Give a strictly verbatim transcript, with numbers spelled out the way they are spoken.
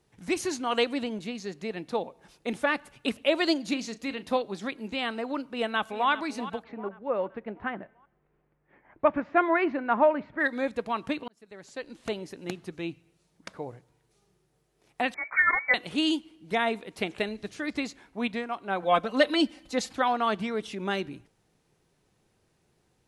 This is not everything Jesus did and taught. In fact, if everything Jesus did and taught was written down, there wouldn't be enough libraries and books in the world to contain it. But for some reason, the Holy Spirit moved upon people and said there are certain things that need to be recorded. And it's that he gave a tenth. And the truth is, we do not know why. But let me just throw an idea at you maybe.